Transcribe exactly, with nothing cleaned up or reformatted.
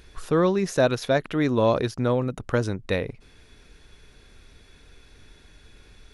thoroughly satisfactory law is known at the present day.